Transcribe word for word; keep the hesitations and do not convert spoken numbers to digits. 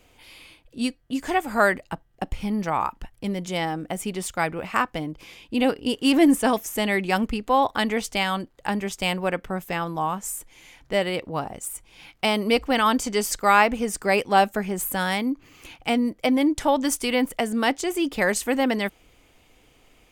You you could have heard a, a pin drop in the gym as he described what happened. You know, e- even self-centered young people understand understand what a profound loss that it was. And Mick went on to describe his great love for his son, and and then told the students, as much as he cares for them and their